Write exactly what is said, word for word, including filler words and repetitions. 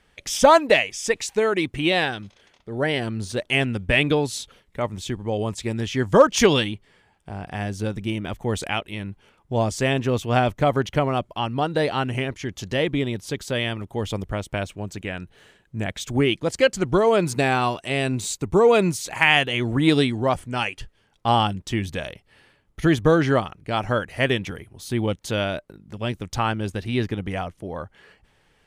Sunday, six thirty p.m., the Rams and the Bengals covering the Super Bowl once again this year, virtually, uh, as uh, the game, of course, out in Los Angeles. We'll have coverage coming up on Monday on Hampshire Today, beginning at six a.m., and, of course, on the Press Pass once again next week. Let's get to the Bruins now, and the Bruins had a really rough night on Tuesday. Patrice Bergeron got hurt, head injury. We'll see what uh, the length of time is that he is going to be out for.